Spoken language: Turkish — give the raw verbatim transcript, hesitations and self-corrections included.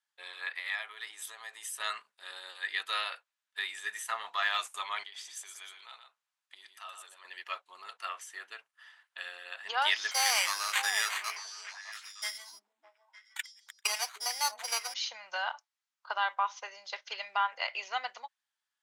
Ee, eğer böyle izlemediysen e, ya da e, izlediysen ama bayağı zaman geçtiyse üzerinden bir tazelemeni, bir bakmanı tavsiye ederim. Ee, ya gerilim şey... falan seviyorsan. Yönetmenini hatırladım şimdi. Bu kadar bahsedince film ben e, izlemedim ama